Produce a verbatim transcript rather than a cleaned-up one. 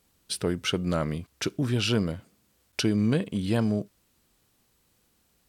stoi przed nami. Czy uwierzymy? Czy my Jemu